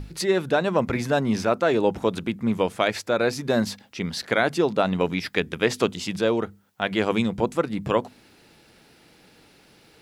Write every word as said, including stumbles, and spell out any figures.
Policie v daňovom priznaní zatajil obchod s bytmi vo Five Star Residence, čím skrátil daň vo výške dvestotisíc eur. Ak jeho vinu potvrdí prok...